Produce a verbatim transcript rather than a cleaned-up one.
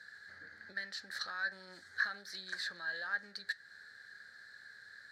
Menschen fragen, haben sie schon mal Ladendiebstahl